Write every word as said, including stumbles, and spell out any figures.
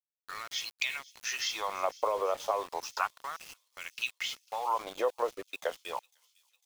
La cinquena posició en la prova de salt d'obstacles per equips fou la millor classificació.